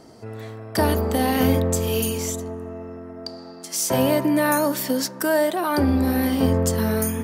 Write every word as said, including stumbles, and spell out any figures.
Got that taste. To say it now feels good on my tongue.